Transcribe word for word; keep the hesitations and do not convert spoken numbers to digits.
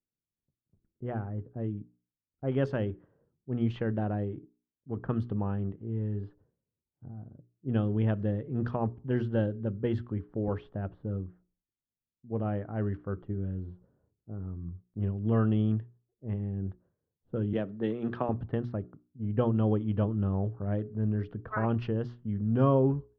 Yeah, I, I, I guess I, when you shared that, I, what comes to mind is, uh, you know, we have the incomp. There's the the basically four steps of what I I refer to as, um, you know, learning, and so you have the incompetence, like you don't know what you don't know, right? Then there's the Right. conscious, you know